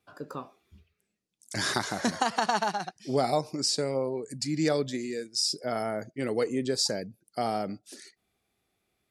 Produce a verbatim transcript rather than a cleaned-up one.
akụkọ? Well, so D D L G is, uh, you know, what you just said. Um,